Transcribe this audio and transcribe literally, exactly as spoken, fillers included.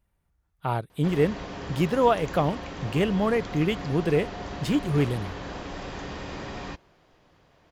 ᱟᱨ ᱤᱧᱨᱮᱱ ᱜᱤᱫᱽᱨᱟᱹᱣᱟᱜ ᱮᱠᱟᱣᱩᱱᱴ ᱜᱮᱞ ᱢᱚᱬᱮ ᱴᱤᱲᱤᱡ ᱢᱩᱫᱨᱮ ᱡᱷᱤᱡ ᱦᱩᱭ ᱞᱮᱱᱟ ᱾